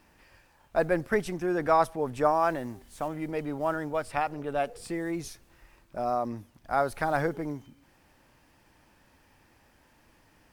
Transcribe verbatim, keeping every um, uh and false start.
I've been preaching through the Gospel of John, and some of you may be wondering what's happening to that series. Um, I was kind of hoping